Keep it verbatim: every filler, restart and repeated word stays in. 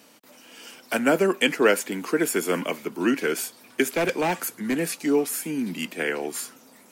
Another interesting criticism of the Brutus is that it lacks minuscule scene details.